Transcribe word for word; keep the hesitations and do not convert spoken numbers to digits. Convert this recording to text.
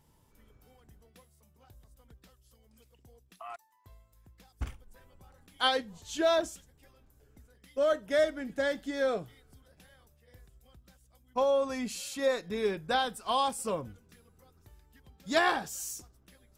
I just... Lord Gaben, thank you. Holy shit, dude. That's awesome. Yes!